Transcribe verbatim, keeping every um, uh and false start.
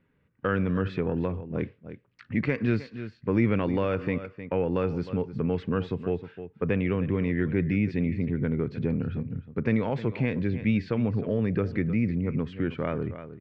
earn the mercy of Allah. Like, like you can't just believe in Allah, think, oh, Allah is this mo the most merciful, but then you don't do any of your good deeds and you think you're going to go to Jannah or something. But then you also can't just be someone who only does good deeds and you have no spirituality.